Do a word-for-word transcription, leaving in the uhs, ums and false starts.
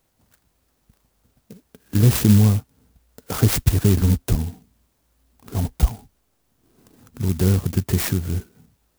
Laissez-moi respirer longtemps, longtemps, l'odeur de tes cheveux.